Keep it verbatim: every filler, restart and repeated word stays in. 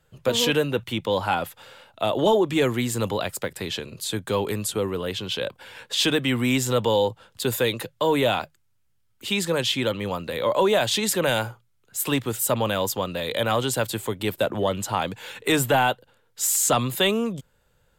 But mm-hmm. shouldn't the people have... Uh, what would be a reasonable expectation to go into a relationship? Should it be reasonable to think, oh yeah, he's going to cheat on me one day, or oh yeah, she's going to sleep with someone else one day, and I'll just have to forgive that one time? Is that something